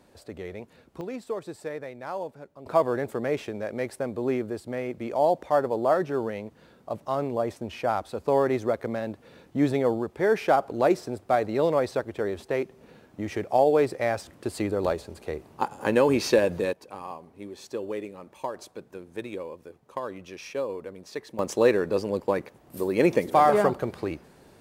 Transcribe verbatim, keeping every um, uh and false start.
investigating. Police sources say they now have uncovered information that makes them believe this may be all part of a larger ring of unlicensed shops. Authorities recommend using a repair shop licensed by the Illinois Secretary of State. You should always ask to see their license, Kate. I, I know he said that um, he was still waiting on parts, but the video of the car you just showed, I mean, six months later, it doesn't look like really anything's far yeah. from complete.